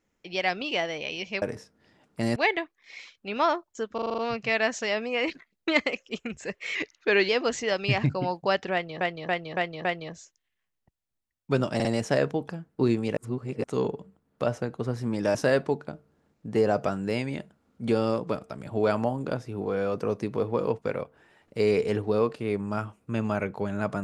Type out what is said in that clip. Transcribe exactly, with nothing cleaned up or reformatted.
y era amiga de ella. Y dije, En el- bueno, ni modo, supongo que ahora soy amiga de una niña de quince. Pero ya hemos sido amigas como cuatro años, años, años, años, años. Bueno, en esa época, uy, mira, Suge, que esto pasa cosas similares. En esa época de la pandemia, yo, bueno, también jugué Among Us y jugué otro tipo de juegos, pero eh, el juego que más me marcó en la pandemia